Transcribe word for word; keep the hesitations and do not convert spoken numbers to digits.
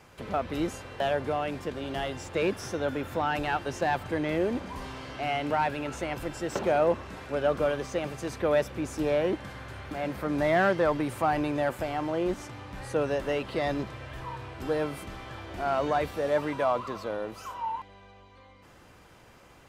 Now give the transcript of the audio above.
Puppies that are going to the United States, so they'll be flying out this afternoon and arriving in San Francisco, where they'll go to the San Francisco S P C A, and from there they'll be finding their families so that they can live a life that every dog deserves.